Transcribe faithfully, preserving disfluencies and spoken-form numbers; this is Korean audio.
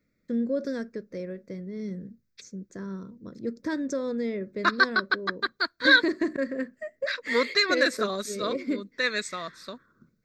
중고등학교 때 이럴 때는 진짜 막 육탄전을 맨날 하고 뭐 때문에 그랬었지. 싸웠어? 뭐 때문에 싸웠어?